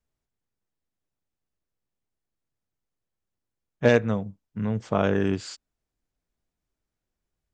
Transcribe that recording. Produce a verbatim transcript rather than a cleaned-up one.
É, não, não faz.